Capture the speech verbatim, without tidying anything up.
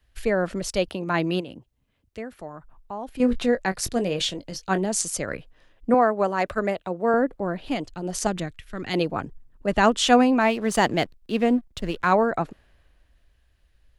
fear of mistaking my meaning. Therefore, all future explanation is unnecessary, nor will I permit a word or a hint on the subject from anyone, without showing my resentment even to the hour of